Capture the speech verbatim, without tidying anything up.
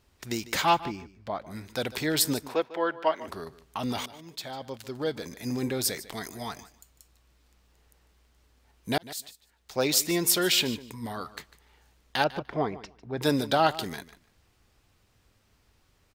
the Copy button that appears in the Clipboard button group on the Home tab of the ribbon in Windows eight point one. Next, place the insertion mark at the point within the document.